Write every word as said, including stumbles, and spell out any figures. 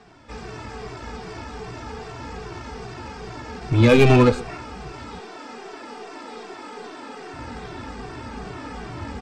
宮城物ですね。